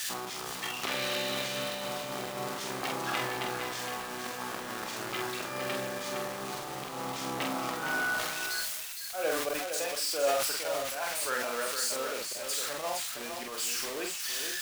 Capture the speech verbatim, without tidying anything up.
Alright everybody, thanks uh, for coming back for another episode of That's Criminal with yours truly.